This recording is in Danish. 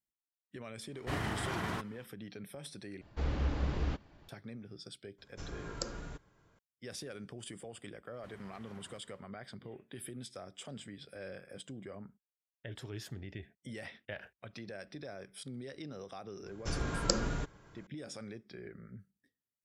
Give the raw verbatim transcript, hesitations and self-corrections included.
Jamen lad os sige det underforstået noget mere, fordi den første del, taknemmelighedsaspekt, at øh, jeg ser den positive forskel, jeg gør, og det er nogle andre, der måske også gør mig opmærksom på, det findes der tonsvis af, af studier om. Altruismen i det. Ja, ja. Og det der, det der sådan mere indadrettet, det bliver sådan lidt, øh,